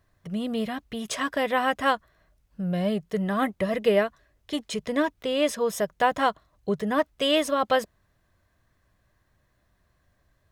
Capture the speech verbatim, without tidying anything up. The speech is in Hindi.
आदमी मेरा पीछा कर रहा था। मैं इतना डर गया कि जितना तेज हो सकता था उतना तेज वापस